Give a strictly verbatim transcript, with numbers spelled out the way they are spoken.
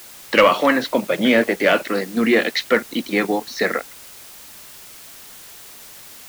Trabajó en las compañías de teatro de Nuria Expert y Diego Serrano.